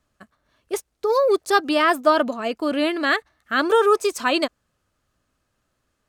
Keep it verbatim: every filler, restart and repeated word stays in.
यस्तो उच्च ब्याज दर भएको ऋणमा हाम्रो रुचि छैन।